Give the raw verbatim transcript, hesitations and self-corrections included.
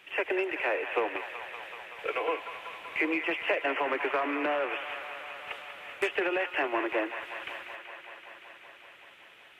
Check an indicator for me. They're not on. Can you just check them for me, because I'm nervous. Just do the left-hand one again.